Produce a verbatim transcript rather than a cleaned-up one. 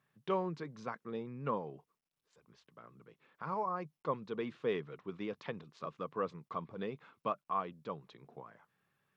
"Don't exactly know," said Mister Bounderby, "how I come to be favoured with the attendance of the present company, but I don't inquire.